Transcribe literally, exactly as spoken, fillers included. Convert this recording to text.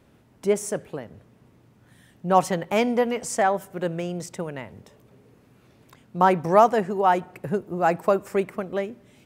Discipline. Not an end in itself, but a means to an end. My brother, who I, who, who I quote frequently,